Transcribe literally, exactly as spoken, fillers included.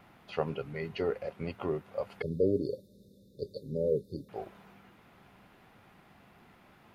from the major ethnic group of Cambodia, the Khmer people.